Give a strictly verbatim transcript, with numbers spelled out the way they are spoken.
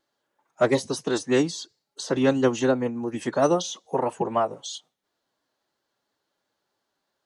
Aquestes tres lleis serien lleugerament modificades o reformades.